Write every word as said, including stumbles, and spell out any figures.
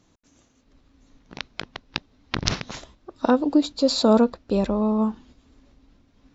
в августе сорок первого